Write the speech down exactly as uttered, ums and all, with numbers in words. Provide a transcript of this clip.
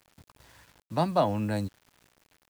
バンバンオンライン